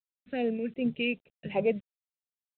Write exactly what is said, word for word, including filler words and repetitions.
مثلًا المولتن كيك الحاجات دي.